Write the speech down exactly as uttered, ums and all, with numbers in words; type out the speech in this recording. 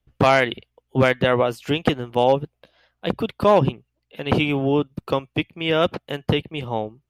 party where there was drinking involved, I could call him, and he would come pick me up and take me home.